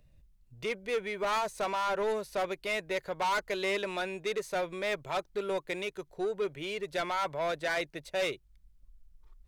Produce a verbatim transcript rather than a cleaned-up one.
दिव्य विवाह समारोहसभकेँ देखबाक लेल मन्दिरसभमे भक्तलोकनिक खूब भीड़ जमा भऽ जाइत छै।